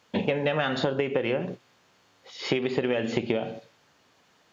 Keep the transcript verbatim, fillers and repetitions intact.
केमती आम आंसर दे परिया से विषय भी आज शिखा।